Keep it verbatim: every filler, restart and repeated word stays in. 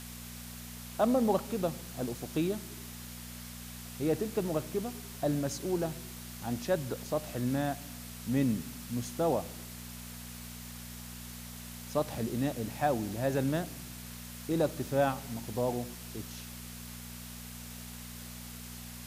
أما المركبة الأفقية هي تلك المركبة المسؤولة عن شد سطح الماء من مستوى سطح الإناء الحاوي لهذا الماء إلى ارتفاع مقداره H.